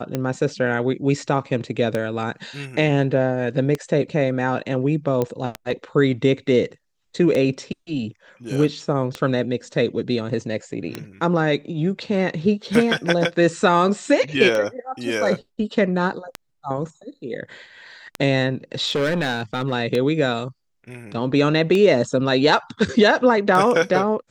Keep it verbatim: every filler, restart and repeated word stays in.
and my sister and I, we, we stalk him together a lot. Mm-hmm. And uh, the mixtape came out, and we both like, like predicted to a T yeah. which songs from that mixtape would be on his next C D. Mm-hmm. I'm like, you can't, he can't let this song sit yeah. here. I'm just yeah. like, he cannot let this song sit here. And sure enough, I'm like, here we go. Mm-hmm. Don't be on that B S. I'm like, yep, yep. Like, don't, don't.